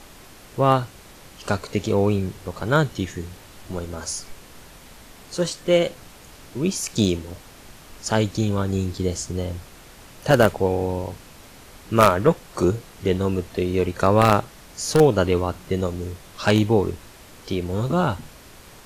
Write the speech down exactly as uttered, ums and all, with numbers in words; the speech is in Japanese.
は比較的多いのかなっていうふうに思います。そして、ウイスキーも最近は人気ですね。ただこう、まあロックで飲むというよりかは、ソーダで割って飲むハイボールっていうものが